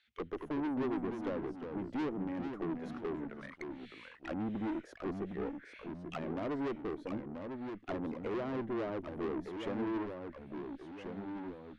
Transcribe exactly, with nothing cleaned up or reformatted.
But before we really get started, we do have a mandatory disclosure to make. I need to be explicit here. I am not a real person. I am an A I-derived voice generated